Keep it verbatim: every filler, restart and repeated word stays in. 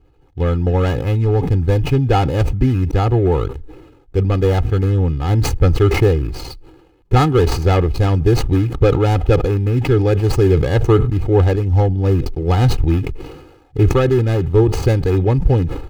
Learn more at annual convention dot f b dot org. Good Monday afternoon. I'm Spencer Chase. Congress is out of town this week, but wrapped up a major legislative effort before heading home late last week. A Friday night vote sent a one point